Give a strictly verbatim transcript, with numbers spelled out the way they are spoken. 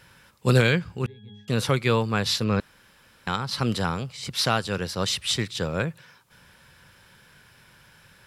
오늘 우리 설교 말씀은 삼 장 십사 절에서 십칠 절